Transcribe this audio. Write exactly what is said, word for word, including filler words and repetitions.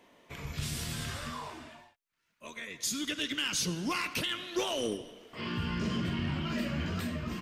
続けていきます。 Rock and roll。